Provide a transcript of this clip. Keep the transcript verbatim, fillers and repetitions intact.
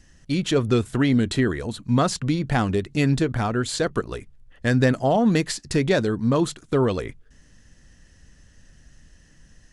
Each of the three materials must be pounded into powder separately, and then all mixed together most thoroughly.